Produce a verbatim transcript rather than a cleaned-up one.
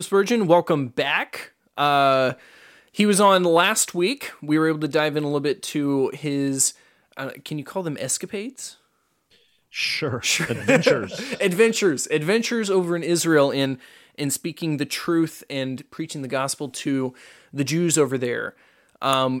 Spurgeon, welcome back. Uh, he was on last week. We were able to dive in a little bit to his, uh, can you call them escapades? Sure. sure. Adventures. Adventures. Adventures over in Israel in, in speaking the truth and preaching the gospel to the Jews over there. Um,